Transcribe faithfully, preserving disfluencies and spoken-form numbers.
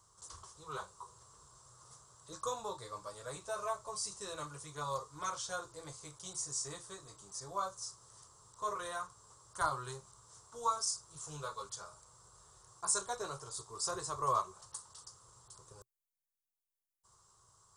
y blanco. El combo que acompaña la guitarra consiste de un amplificador Marshall M G quince C F de quince watts, correa, cable, púas y funda acolchada. Acércate a nuestras sucursales a probarla.